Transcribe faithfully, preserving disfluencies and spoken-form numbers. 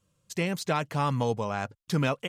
Stamps dot com mobile app to mail